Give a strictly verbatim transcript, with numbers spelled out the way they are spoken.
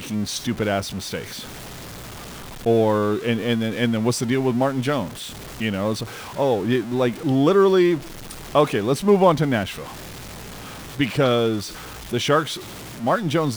making stupid ass mistakes. Or and and then and then what's the deal with Martin Jones? You know, it's, oh, it, like literally. Okay, let's move on to Nashville, because the Sharks, Martin Jones